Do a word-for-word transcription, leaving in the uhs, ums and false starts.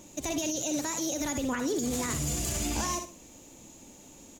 التربية لإلغاء إضراب المعلمين.